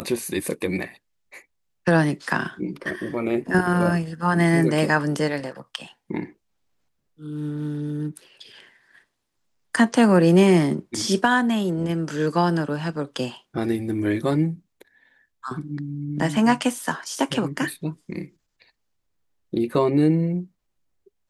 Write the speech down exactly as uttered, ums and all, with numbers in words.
맞출 수도 있었겠네. 그러니까. 음, 자, 이번에 어, 내가 이번에는 생각해. 내가 문제를 내볼게. 음, 음, 카테고리는 음. 집 안에 있는 물건으로 해볼게. 안에 있는 물건. 어, 나 음, 생각했어. 시작해볼까? 생각했어? 음. 이거는